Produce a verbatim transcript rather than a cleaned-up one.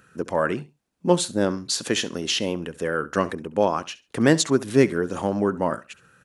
The party, most of them sufficiently ashamed of their drunken debauch, commenced with vigor the homeward march.